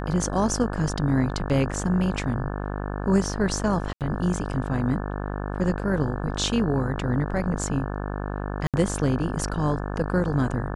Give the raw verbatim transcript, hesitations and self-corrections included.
It is also customary to beg some matron, who has herself had an easy confinement, for the girdle which she wore during her pregnancy, and this lady is called the Girdle Mother.